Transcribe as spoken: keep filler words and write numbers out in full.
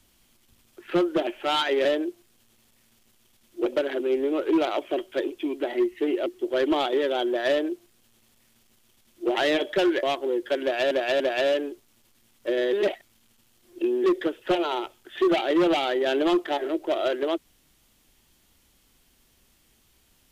صدق ساعين وبرها بينما إلا أثر فإنتو دحيسي التقيمة إيجا العين وعيا كل واقوي كل عين عين عين اه لك السنة سيدا أيضا يعني لمن كان لمن